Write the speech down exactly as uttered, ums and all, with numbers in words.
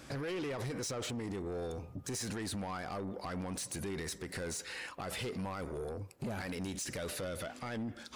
Really, I've hit the social media wall. This is the reason why I, I wanted to do this, because I've hit my wall, yeah. and it needs to go further. I'm